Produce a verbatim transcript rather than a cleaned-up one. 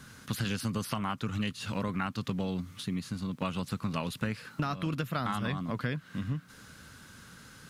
V podstate, že som dostal na Tour hneď o rok na to, to bol, si myslím, som to považoval celkom za úspech. Na Tour de France, áno, hej? Áno. Okay. Uh-huh.